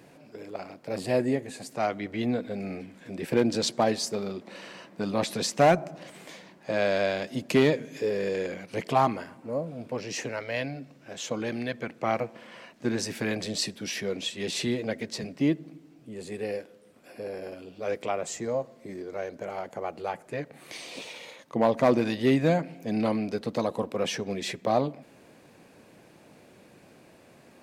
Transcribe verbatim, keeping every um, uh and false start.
de la tragèdia que s'està vivint en, en diferents espais del, del nostre estat eh, i que eh, reclama, no?, un posicionament solemne per part de les diferents institucions. I així, en aquest sentit, llegiré eh, la declaració i donarem per acabat l'acte. Com a alcalde de Lleida, en nom de tota la corporació municipal,